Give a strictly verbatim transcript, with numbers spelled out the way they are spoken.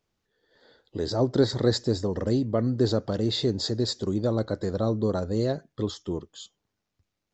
Les altres restes del rei van desaparèixer en ser destruïda la catedral d'Oradea pels turcs.